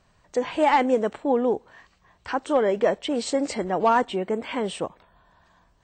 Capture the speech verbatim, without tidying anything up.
这个黑暗面的暴露，他做了一个最深层的挖掘跟探索。